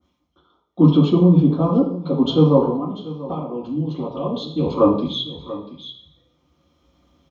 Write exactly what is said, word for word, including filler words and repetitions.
Construcció modificada que conserva dels romànics part dels murs laterals i el frontis.